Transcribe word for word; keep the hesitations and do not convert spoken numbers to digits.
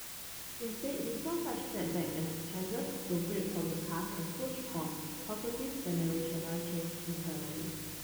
Instead, it's not such setback as chances to break from the past and push for positive generational change internally.